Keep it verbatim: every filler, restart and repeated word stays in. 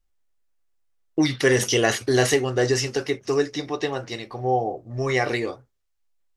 Uy, pero es que la, la segunda yo siento que todo el tiempo te mantiene como muy arriba.